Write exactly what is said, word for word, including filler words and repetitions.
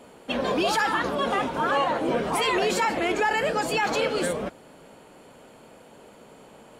Misha, sì, Misha, per giocare così a Cibus.